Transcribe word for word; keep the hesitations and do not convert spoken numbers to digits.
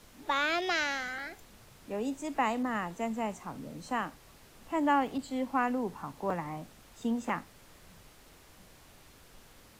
白马。有一只白马站在草原上，看到一只花鹿跑过来，心想：